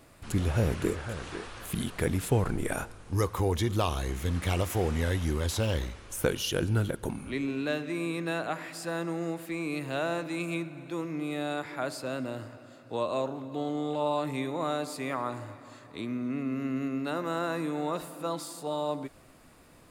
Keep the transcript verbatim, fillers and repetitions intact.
الهادئ في كاليفورنيا. Recorded live in California, U S A. سجلنا لكم. للذين أحسنوا في هذه الدنيا حسنة وأرض الله واسعة إنما يوفى الصابرين.